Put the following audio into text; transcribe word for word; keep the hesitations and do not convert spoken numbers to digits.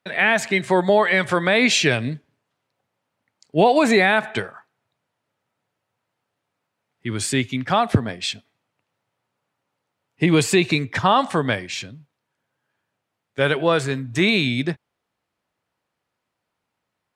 asking for more information, what was he after? He was seeking confirmation. He was seeking confirmation that it was indeed